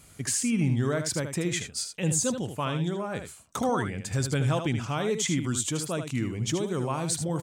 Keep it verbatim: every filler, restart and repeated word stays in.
exceeding your expectations, and simplifying your life. Corient has been helping high achievers just like you enjoy their lives more